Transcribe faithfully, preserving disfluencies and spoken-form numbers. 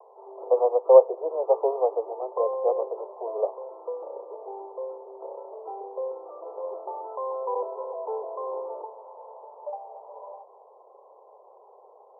Dengan pesawat Sydney ke Seoul bagaimana kira-kira pada sepuluh lah.